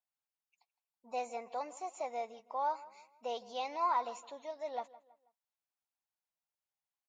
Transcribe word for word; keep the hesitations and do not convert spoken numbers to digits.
Desde entonces se dedicó de lleno al estudio de la filosofía.